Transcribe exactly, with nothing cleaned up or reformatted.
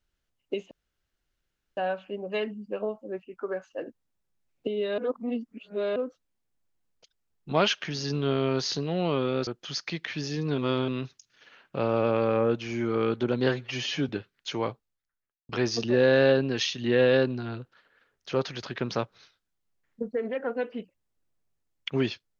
Et ça, ça a fait une réelle différence avec les commerciales. Et euh, le cuisine, Moi, je cuisine euh, sinon euh, tout ce qui est cuisine euh, euh, du, euh, de l'Amérique du Sud, tu vois. ok. Brésilienne, chilienne, euh, tu vois, tous les trucs comme ça. Donc, j'aime bien quand ça pique. Oui.